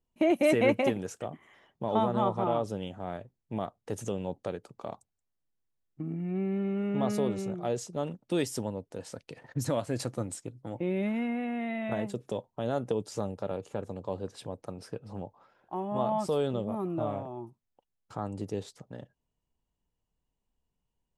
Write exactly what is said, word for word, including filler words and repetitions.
せるっていうんですか。まあ、おはあ金を払はあはあ。わずに、はい。まあ、鉄道に乗ったりとか。うーまあ、そうですね。あん。れ、なん、どういう質問だったでしたっけ？ちょっと忘れちゃったんですけれども。えはい、ちょっえ。と、はい、なんてお父さんから聞かれたのか忘れてしまったんですけれども。まあ、ああ、そういうのが、そうなんだ。はい、感じでしたね。